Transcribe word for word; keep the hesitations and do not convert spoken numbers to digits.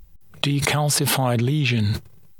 Decalcified lesion.